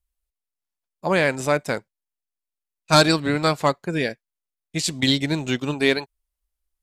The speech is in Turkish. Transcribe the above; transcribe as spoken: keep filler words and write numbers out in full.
Ama yani zaten her yıl birbirinden farklı diye hiç bilginin, duygunun değerin